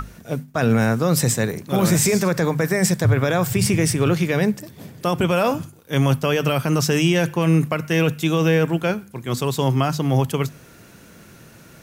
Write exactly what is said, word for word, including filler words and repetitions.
Palma, don César, ¿cómo bueno, se siente por esta competencia? ¿Está preparado física y psicológicamente? Estamos preparados, hemos estado ya trabajando hace días con parte de los chicos de Ruca, porque nosotros somos más, somos ocho personas